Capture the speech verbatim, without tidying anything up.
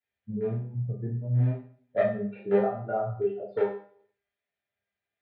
Nebenverbindungen werden in Kläranlagen durch Adsorption